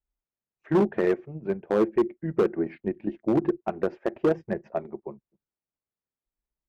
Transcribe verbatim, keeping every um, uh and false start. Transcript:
Flughäfen sind häufig überdurchschnittlich gut an das Verkehrsnetz angebunden.